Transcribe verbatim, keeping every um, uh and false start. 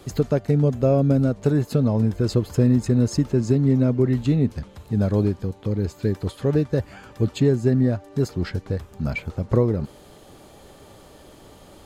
Исто така им оддаваме на традиционалните собственици на сите земји на абориджините и народите од Торес Стрейт островите, од чија земја ја слушате нашата програма.